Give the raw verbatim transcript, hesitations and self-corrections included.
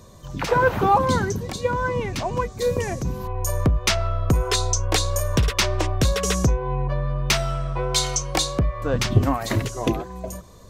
Chazar, it's a giant! Oh my goodness! The giant gar.